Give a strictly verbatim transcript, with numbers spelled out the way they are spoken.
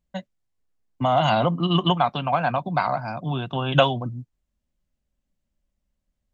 Mà hả lúc lúc lúc nào tôi nói là nó cũng bảo là hả ui tôi đâu mà